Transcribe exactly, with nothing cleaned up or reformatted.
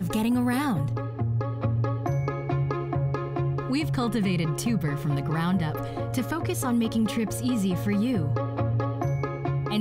of getting around. We've cultivated Tuber from the ground up to focus on making trips easy for you.